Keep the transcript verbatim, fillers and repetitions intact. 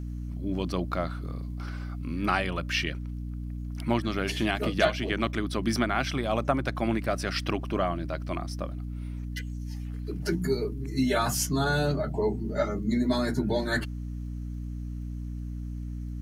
v úvodzovkách najlepšie. Možno, že ešte nejakých no, ďalších jednotlivcov by sme našli, ale tam je tá komunikácia štruktúrálne takto nastavená. Tak jasné, ako minimálne tu bol nejaký